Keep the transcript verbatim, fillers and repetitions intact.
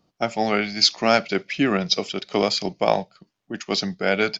I've already described the appearance of that colossal bulk which was embedded